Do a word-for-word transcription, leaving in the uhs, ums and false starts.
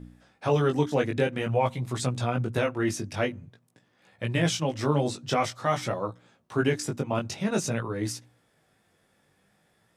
Heller had looked like a dead man walking for some time, but that race had tightened. And National Journal's Josh Kraushaar predicts that the Montana Senate race